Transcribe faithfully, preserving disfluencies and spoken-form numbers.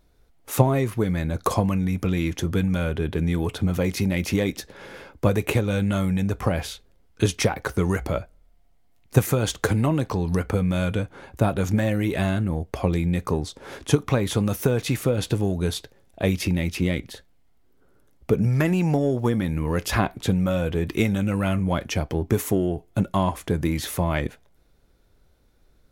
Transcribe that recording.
Five women are commonly believed to have been murdered in the autumn of eighteen eighty-eight by the killer known in the press as Jack the Ripper. The first canonical Ripper murder, that of Mary Ann or Polly Nichols, took place on the thirty-first of August eighteen eighty-eight. But many more women were attacked and murdered in and around Whitechapel before and after these five.